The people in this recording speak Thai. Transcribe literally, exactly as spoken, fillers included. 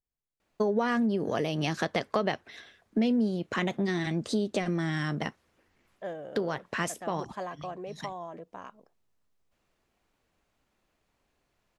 เออ ว่างอยู่ อะไรอย่างเงี้ยค่ะ แต่ก็แบบไม่มีพนักงานที่จะมาแบบ เออ ตรวจพาอาจจะบสปอรุ์ต คลาอะไรอย่างเงกรไีม่้ยคพ่ะ อหรือเปล่า?